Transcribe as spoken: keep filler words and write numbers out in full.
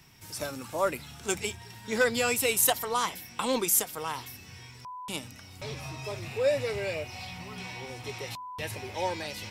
was having a party. Look, he, you heard him yell, he said he's set for life. I won't be set for life. Him. Hey, some fucking quiz over there. I'm gonna get that shit. That's gonna be our mansion.